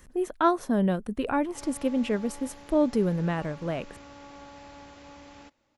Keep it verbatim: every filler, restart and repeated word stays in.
Please also note that the artist has given Jervis his full due in the matter of legs.